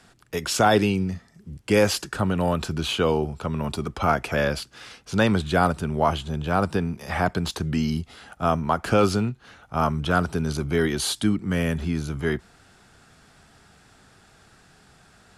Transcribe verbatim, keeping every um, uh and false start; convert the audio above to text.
exciting guest coming on to the show, coming on to the podcast. His name is Jonathan Washington. Jonathan happens to be um, my cousin. Um, Jonathan is a very astute man. He's a very